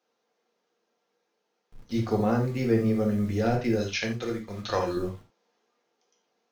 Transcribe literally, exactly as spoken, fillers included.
I comandi venivano inviati dal centro di controllo.